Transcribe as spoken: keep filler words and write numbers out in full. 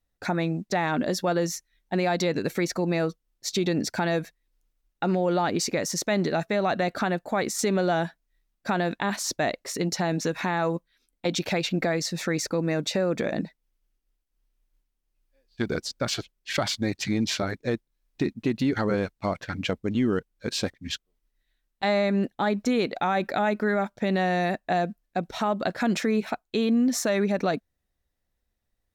coming down, as well as, and the idea that the free school meal students kind of are more likely to get suspended. I feel like they're kind of quite similar kind of aspects in terms of how education goes for free school meal children. So that's that's a fascinating insight. Uh, did did you have a part-time job when you were at secondary school? Um, I did. I I grew up in a a, a pub, a country inn, so we had like